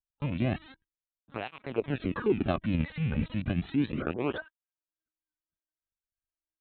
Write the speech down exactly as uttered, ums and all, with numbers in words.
Oh yes, but I don't think a person could without being seen and see Ben Susan or Rhoda.